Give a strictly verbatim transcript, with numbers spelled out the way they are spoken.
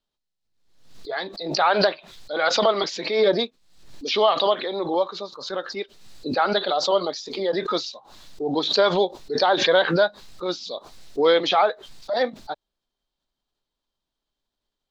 يعني انت عندك العصابه المكسيكيه دي، مش هو يعتبر كانه جواه قصص قصيره كتير؟ انت عندك العصابه المكسيكيه دي قصه، وجوستافو بتاع الفراخ ده قصه، ومش عارف فاهم.